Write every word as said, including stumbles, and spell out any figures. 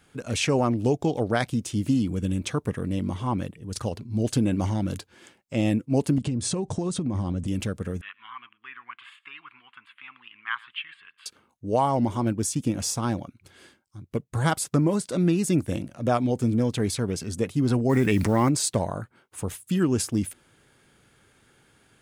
a show on local Iraqi T V with an interpreter named Muhammad. It was called Moulton and Muhammad. And Moulton became so close with Muhammad, the interpreter, that Muhammad later went to stay with Moulton's family in Massachusetts while Muhammad was seeking asylum. But perhaps the most amazing thing about Moulton's military service is that he was awarded a Bronze Star for fearlessly